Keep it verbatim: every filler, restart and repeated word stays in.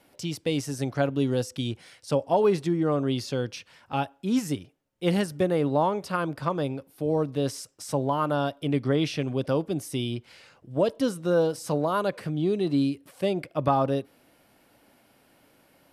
Space is incredibly risky, so always do your own research. Uh, easy. It has been a long time coming for this Solana integration with OpenSea. What does the Solana community think about it?